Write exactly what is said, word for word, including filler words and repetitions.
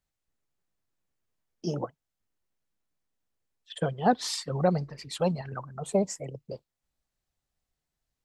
Y bueno, soñar, seguramente si sueñan, lo que no sé es el qué.